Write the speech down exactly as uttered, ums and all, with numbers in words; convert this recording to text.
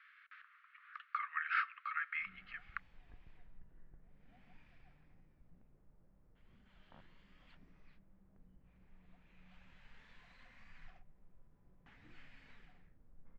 Король и Шут, корабейники.